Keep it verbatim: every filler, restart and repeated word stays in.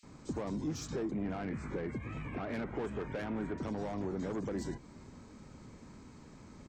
from each state in the United States, uh, and of course their families have come along with them. Everybody's